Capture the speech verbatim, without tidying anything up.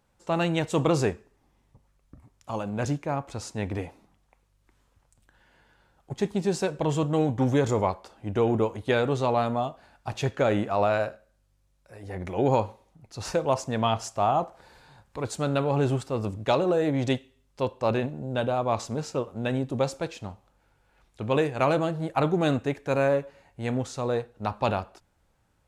stane něco brzy, ale neříká přesně kdy. Učetníci se rozhodnou důvěřovat, jdou do Jeruzaléma a čekají, ale jak dlouho? Co se vlastně má stát? Proč jsme nemohli zůstat v Galileji? Vždyť to tady nedává smysl, není tu bezpečno. To byly relevantní argumenty, které je museli napadat.